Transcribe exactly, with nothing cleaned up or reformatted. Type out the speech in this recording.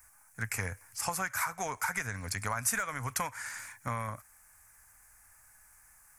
이렇게 서서히 가고 가게 되는 거죠. 이게 완치라고 하면 보통 어,